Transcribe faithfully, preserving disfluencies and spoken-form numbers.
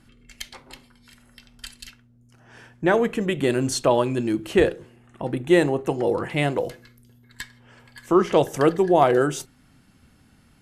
Now we can begin installing the new kit. I'll begin with the lower handle. First, I'll thread the wires